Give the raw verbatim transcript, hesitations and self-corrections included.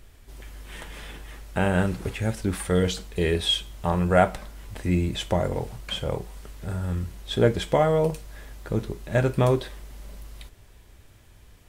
And what you have to do first is unwrap the spiral. So um, select the spiral, go to edit mode,